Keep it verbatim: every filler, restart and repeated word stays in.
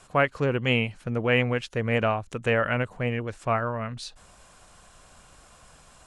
quite clear to me from the way in which they made off that they are unacquainted with firearms.